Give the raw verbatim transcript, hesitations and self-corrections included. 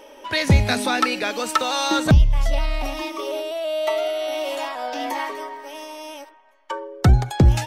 Apresenta sua amiga gostosa.